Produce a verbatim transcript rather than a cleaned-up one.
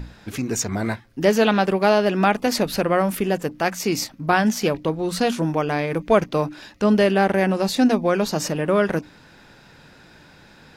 el fin de semana. Desde la madrugada del martes se observaron filas de taxis, vans y autobuses rumbo al aeropuerto, donde la reanudación de vuelos aceleró el retorno